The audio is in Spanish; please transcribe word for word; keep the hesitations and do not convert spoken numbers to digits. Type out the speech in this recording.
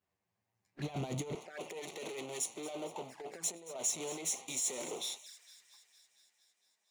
La mayor parte del terreno es plano con pocas elevaciones y cerros.